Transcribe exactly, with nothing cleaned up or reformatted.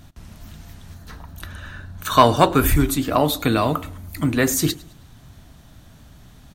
Frau Hoppe fühlt sich ausgelaugt und lässt sich